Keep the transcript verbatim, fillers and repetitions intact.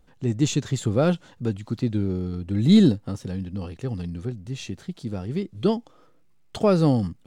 Les déchetteries sauvages, bah, du côté de, de Lille, hein, c'est la une de Nord-Éclair, on a une nouvelle déchetterie qui va arriver dans trois ans.